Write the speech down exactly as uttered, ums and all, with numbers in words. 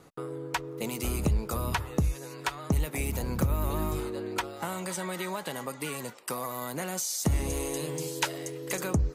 Tinitigan ko, nilapitan ko, hanggang sa may diwata na pagdilat ko. Nalasing kagabi